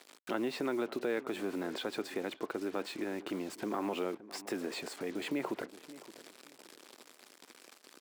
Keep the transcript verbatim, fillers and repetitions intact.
A nie się nagle tutaj jakoś wywnętrzać, otwierać, pokazywać, kim jestem, a może wstydzę się swojego śmiechu. Tak.